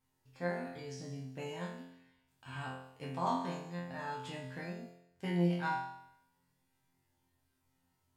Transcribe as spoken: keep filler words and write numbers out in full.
Currently is a new band uh, involving uh, Jim Crean. Finny, uh,